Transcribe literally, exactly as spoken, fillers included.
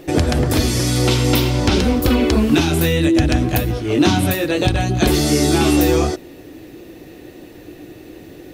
Na sai da gadan karke, na sai da gadan karke, na sayo